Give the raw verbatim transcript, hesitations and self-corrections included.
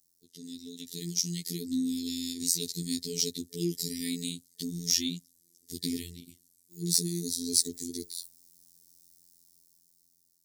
Tu mať ľudí, ktorí možno nekradnú, ale výsledkom je to, že tu pol krajiny túži po týraní. Oni sa majú na to zaskôr povedať.